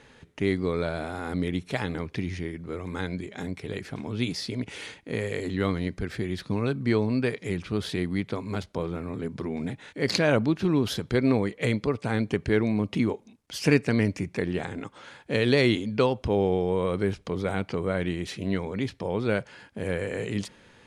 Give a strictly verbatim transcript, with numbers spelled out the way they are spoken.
Tegola americana, autrice di due romanzi, anche lei famosissimi, eh, Gli uomini preferiscono le bionde, e il suo seguito Ma sposano le brune. E Clara Boutoulouse per noi è importante per un motivo strettamente italiano. Eh, lei, dopo aver sposato vari signori, sposa eh, il